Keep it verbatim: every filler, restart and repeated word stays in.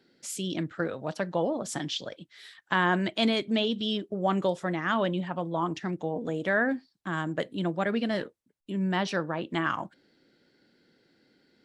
see improve? What's our goal essentially? Um, and it may be one goal for now and you have a long-term goal later. Um, but, you know, what are we going to measure right now?